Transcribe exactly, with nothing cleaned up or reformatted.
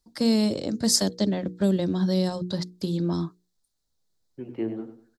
que empecé a tener problemas de autoestima. Entiendo.